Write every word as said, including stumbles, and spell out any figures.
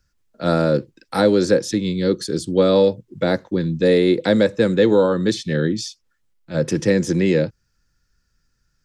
Uh, I was at Singing Oaks as well back when they, I met them. They were our missionaries uh, to Tanzania.